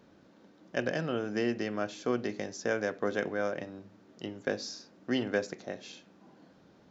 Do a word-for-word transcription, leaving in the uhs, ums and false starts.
at the end of the day they must show they can sell their project well and invest reinvest the cash